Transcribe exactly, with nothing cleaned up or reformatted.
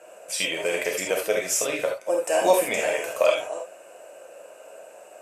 تشيل ذلك في دفتره الصغير وفي النهاية قال: